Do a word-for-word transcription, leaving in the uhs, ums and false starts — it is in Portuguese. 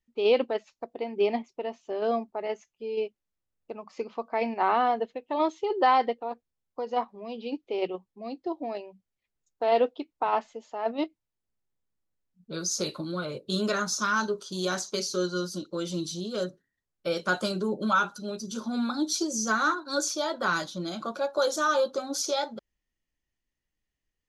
inteiro, parece que fica prendendo a respiração, parece que eu não consigo focar em nada, fica aquela ansiedade, aquela coisa ruim o dia inteiro, muito ruim. Espero que passe, sabe? Eu sei como é. E engraçado que as pessoas hoje, hoje em dia é, tá tendo um hábito muito de romantizar a ansiedade, né? Qualquer coisa, ah, eu tenho ansiedade.